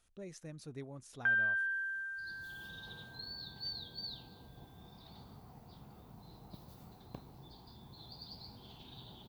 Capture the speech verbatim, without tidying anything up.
place them so they won't slide off.